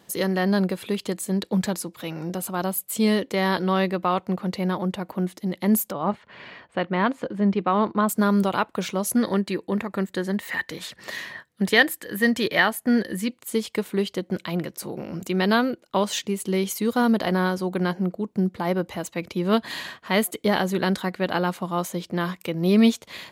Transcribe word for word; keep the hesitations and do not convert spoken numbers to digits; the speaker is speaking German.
aus ihren Ländern geflüchtet sind, unterzubringen. Das war das Ziel der neu gebauten Containerunterkunft in Ensdorf. Seit März sind die Baumaßnahmen dort abgeschlossen und die Unterkünfte sind fertig. Und jetzt sind die ersten siebzig Geflüchteten eingezogen. Die Männer, ausschließlich Syrer mit einer sogenannten guten Bleibeperspektive. Heißt, ihr Asylantrag wird aller Voraussicht nach genehmigt.